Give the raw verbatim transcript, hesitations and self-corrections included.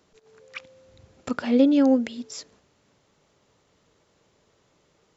поколение убийц